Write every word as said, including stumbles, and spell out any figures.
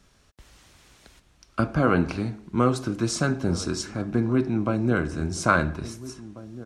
Apparently, most of the sentences have been written by nerds and scientists.